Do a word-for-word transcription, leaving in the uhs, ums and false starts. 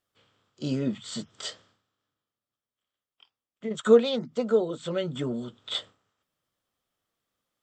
i huset. Du skulle inte gå som en jot.